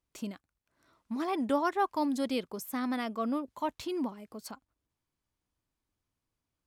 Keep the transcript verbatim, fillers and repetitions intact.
थिइनँ। मलाई डर र कमजोरीहरूको सामना गर्नु कठिन भएको छ।